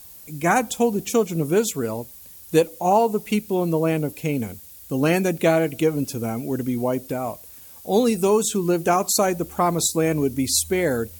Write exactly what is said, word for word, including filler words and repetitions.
God told the children of Israel that all the people in the land of Canaan, the land that God had given to them, were to be wiped out. Only those who lived outside the promised land would be spared,